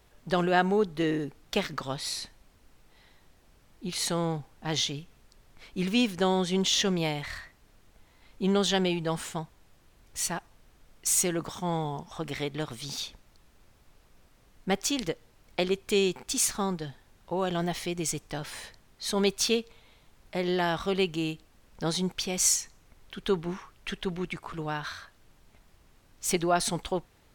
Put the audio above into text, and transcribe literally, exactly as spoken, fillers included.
dans le hameau de Kergros. Ils sont âgés. Ils vivent dans une chaumière. Ils n'ont jamais eu d'enfants. Ça, c'est le grand regret de leur vie. Mathilde, elle était tisserande. Oh, elle en a fait des étoffes. Son métier, elle l'a relégué dans une pièce, tout au bout, tout au bout du couloir. Ses doigts sont trop